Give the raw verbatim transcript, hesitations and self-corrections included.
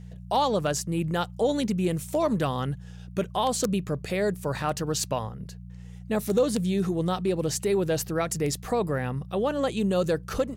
All of us need not only to be informed on, but also be prepared for how to respond. Now, for those of you who will not be able to stay with us throughout today's program, I want to let you know there couldn't